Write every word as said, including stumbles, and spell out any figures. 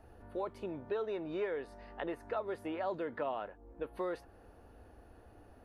fourteen billion years and discovers the Elder God, the first